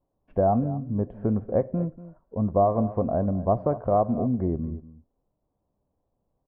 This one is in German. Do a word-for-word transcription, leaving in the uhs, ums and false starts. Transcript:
Stern mit fünf Ecken und waren von einem Wassergraben umgeben.